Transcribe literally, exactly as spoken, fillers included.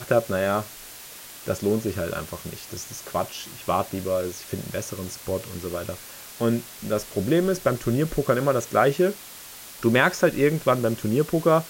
habe, naja, das lohnt sich halt einfach nicht. Das ist Quatsch. Ich warte lieber, ich finde einen besseren Spot und so weiter. Und das Problem ist beim Turnierpokern immer das Gleiche. Du merkst halt irgendwann beim Turnierpoker,